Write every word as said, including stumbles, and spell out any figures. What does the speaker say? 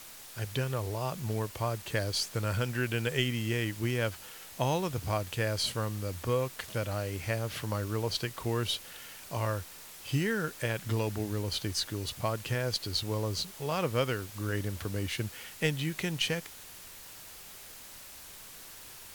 I've done a lot more podcasts than one hundred eighty-eight. We have all of the podcasts from the book that I have for my real estate course are here at Global Real Estate Schools podcast, as well as a lot of other great information. And you can check